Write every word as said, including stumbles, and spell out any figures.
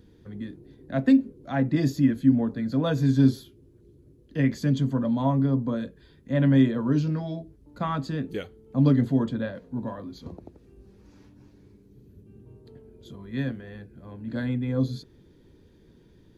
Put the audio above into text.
I'm gonna get, I think I did see a few more things, unless it's just an extension for the manga, but anime original content. Yeah. I'm looking forward to that regardless. So, so yeah, man. Um, you got anything else to say?